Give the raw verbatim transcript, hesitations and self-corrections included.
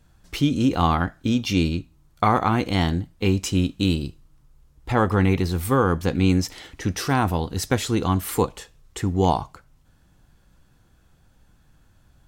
P E R E G R I N A T E. Peregrinate is a verb that means to travel, especially on foot, to walk.